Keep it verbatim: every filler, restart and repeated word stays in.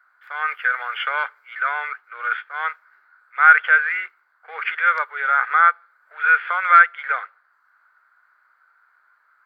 سان، کرمانشاه، ایلام، لرستان، مرکزی، کوهگیلویه و بویرحمت، خوزستان و گیلان.